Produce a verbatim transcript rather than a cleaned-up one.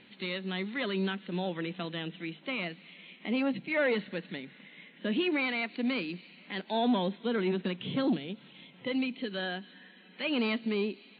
stairs, and I really knocked him over, and he fell down three stairs. And he was furious with me. So he ran after me and almost, literally, was going to kill me, pinned me to the thing and asked me,